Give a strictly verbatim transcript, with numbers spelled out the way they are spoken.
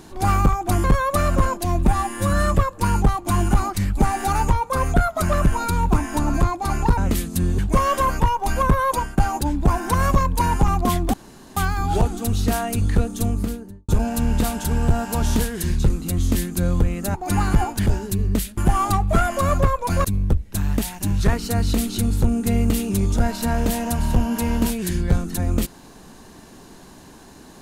我种下一颗种子，种长出了果实，今天是个伟大。摘下星星送给你，拽下月亮送给你，让太阳。